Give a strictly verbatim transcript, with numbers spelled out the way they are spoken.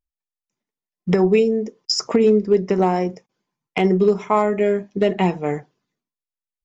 The wind screamed with delight, and blew harder than ever.